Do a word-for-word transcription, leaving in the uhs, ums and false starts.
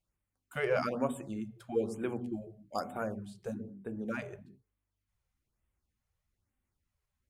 greater animosity towards Liverpool at times than than United.